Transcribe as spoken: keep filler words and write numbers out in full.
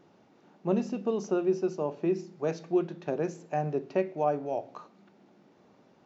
Municipal Services Office, Westwood Terrace and Teck Whye Walk.